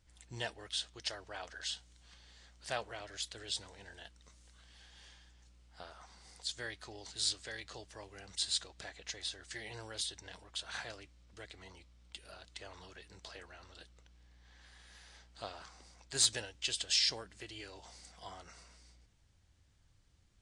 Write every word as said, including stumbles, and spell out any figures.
networks, which are routers. Without routers, there is no internet. Uh, it's very cool. This is a very cool program, Cisco Packet Tracer. If you're interested in networks, I highly recommend you uh, download it and play around with it. Uh, this has been a, just a short video on